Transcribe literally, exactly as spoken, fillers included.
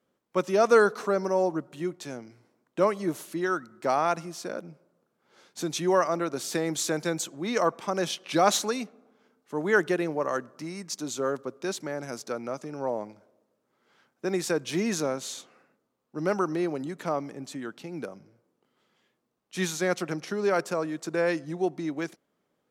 But the other criminal rebuked him. "Don't you fear God," he said. "Since you are under the same sentence, we are punished justly, for we are getting what our deeds deserve, but this man has done nothing wrong." Then he said, "Jesus, remember me when you come into your kingdom." Jesus answered him, "Truly I tell you, today you will be with me